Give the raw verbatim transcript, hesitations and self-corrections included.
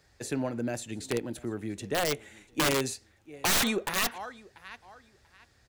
in one of the messaging statements we reviewed today is, are you act-